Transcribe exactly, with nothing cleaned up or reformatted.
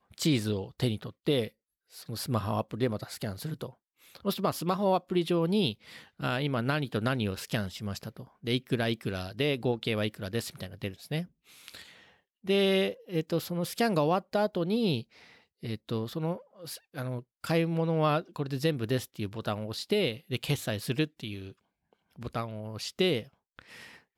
チーズを手に取って、そのスマホアプリでまたスキャンすると。そしてまあスマホアプリ上に、あ今何と何をスキャンしましたと。で、いくらいくらで、合計はいくらですみたいなのが出るんですね。で、えっと、そのスキャンが終わった後に、えっと、その、あの、買い物はこれで全部ですっていうボタンを押して、で、決済するっていうボタンを押して、